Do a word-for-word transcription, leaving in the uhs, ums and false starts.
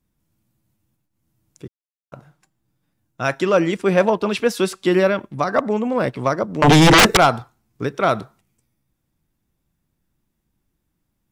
Aquilo ali foi revoltando as pessoas, porque ele era vagabundo, moleque. Vagabundo. E letrado. Letrado.